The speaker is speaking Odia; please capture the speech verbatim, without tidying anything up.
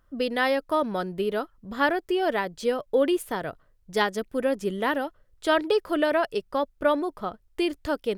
ବିନାୟକ ମନ୍ଦିର ଭାରତୀୟ ରାଜ୍ୟ ଓଡ଼ିଶାର ଯାଜପୁର ଜିଲ୍ଲାର ଚଣ୍ଡିଖୋଲର ଏକ ପ୍ରମୁଖ ତୀର୍ଥକେ